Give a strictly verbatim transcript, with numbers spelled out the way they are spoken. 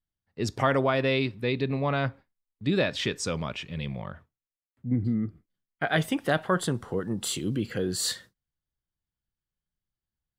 is part of why they, they didn't want to do that shit so much anymore. Mm-hmm. I think that part's important too, because